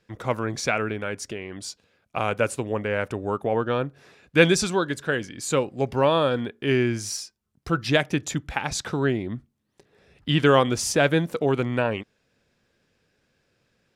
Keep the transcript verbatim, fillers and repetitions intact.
I'm covering Saturday night's games. Uh, that's the one day I have to work while we're gone. Then this is where it gets crazy. So LeBron is projected to pass Kareem either on the seventh or the ninth.